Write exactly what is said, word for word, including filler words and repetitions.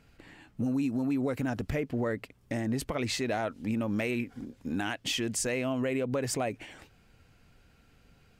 when we when we working out the paperwork, and this probably shit out, you know, may not should say on radio, but it's like